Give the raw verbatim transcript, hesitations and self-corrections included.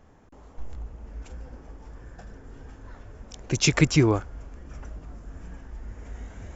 ты чикатило